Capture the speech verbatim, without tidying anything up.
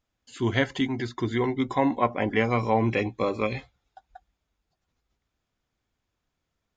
zu heftigen Diskussionen gekommen, ob ein leerer Raum denkbar sei.